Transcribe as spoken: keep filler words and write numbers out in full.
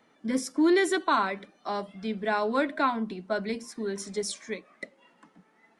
The school is a part of the Broward County Public Schools district.